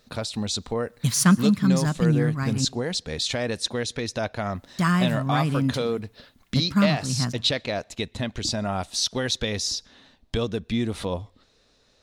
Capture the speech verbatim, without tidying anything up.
customer support. If something Look comes no up in your writing, than Squarespace. Try it at squarespace dot com. Dive Enter right offer code B S at checkout to get ten percent off. Squarespace, build it beautiful.